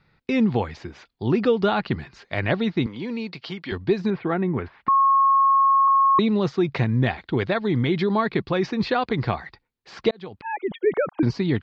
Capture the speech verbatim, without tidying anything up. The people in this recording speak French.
Invoices, legal documents, and everything you need to keep your business running with seamlessly connect with every major marketplace and shopping cart. Schedule package pickups and see your